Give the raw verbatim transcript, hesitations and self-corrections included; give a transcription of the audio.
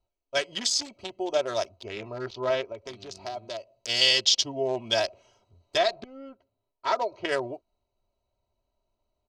Like, you see people that are, like, gamers, right? Like, they just have that edge to them that, that dude, I don't care.